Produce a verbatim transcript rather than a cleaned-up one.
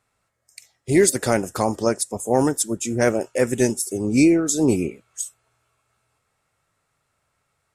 Here's the kind of complex performance which you haven't evidenced in years and years.